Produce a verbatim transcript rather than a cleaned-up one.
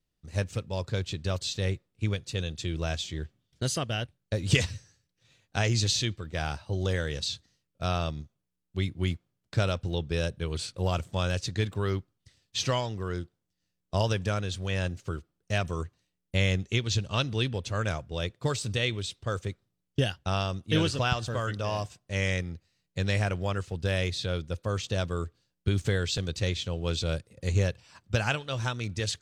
head football coach at Delta State. He went ten and two last year. That's not bad. Uh, yeah. Uh, he's a super guy. Hilarious. Um, we, we cut up a little bit. It was a lot of fun. That's a good group, strong group. All they've done is win forever. And it was an unbelievable turnout, Blake. Of course, the day was perfect. Yeah. Um, you it know, was the clouds burned day. off, and and they had a wonderful day. So the first ever Boo Ferris Invitational was a, a hit. But I don't know how many disc